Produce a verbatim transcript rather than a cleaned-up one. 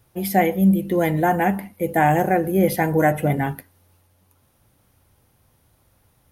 Parisa egin dituen lanak eta agerraldi esanguratsuenak.